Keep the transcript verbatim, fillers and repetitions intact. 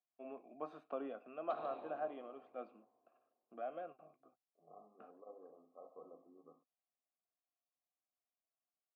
وم- وباصص طريقك، انما احنا عندنا هري ملوش لازمه، بامانه والله. آه، والله أنا مش عارف أقول لك إيه بس.